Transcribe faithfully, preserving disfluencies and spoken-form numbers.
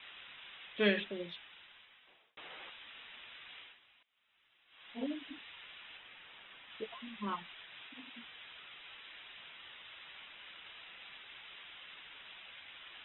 对，是的，是的。哇，